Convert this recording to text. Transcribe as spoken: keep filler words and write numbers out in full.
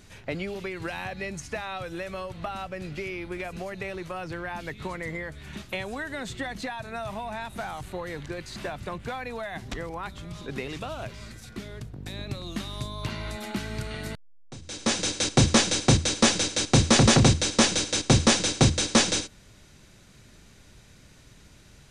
and you will be riding in style with Limo Bob and Dee. We got more Daily Buzz around the corner here, and we're going to stretch out another whole half hour for you of good stuff. Don't go anywhere. You're watching the Daily Buzz.